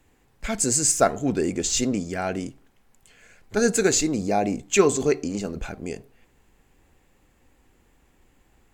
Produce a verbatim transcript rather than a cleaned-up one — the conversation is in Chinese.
它只是散户的一个心理压力，但是这个心理压力就是会影响的盘面。